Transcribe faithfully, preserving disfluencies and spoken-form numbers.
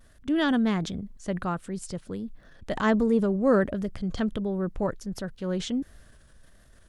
"Do not imagine," said Godfrey stiffly, "that I believe a word of the contemptible reports in circulation.